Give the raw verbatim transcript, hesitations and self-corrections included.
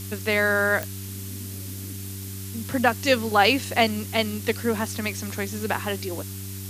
their productive life, and, and the crew has to make some choices about how to deal with it.